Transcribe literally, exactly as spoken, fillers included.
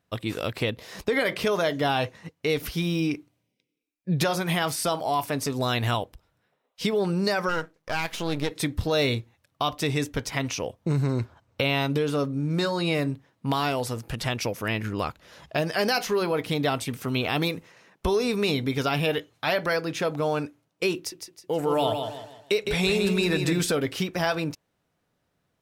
like he's a kid. They're going to kill that guy if he doesn't have some offensive line help. He will never actually get to play up to his potential. Mm-hmm. And there's a million miles of potential for Andrew Luck. And and that's really what it came down to for me. I mean, believe me, because I had I had Bradley Chubb going eight overall. overall. It, it pained me to do so, to keep having